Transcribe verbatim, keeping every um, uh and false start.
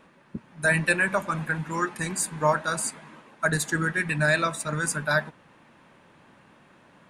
The Internet of Uncontrolled Things brought us a distributed denial-of-service attack.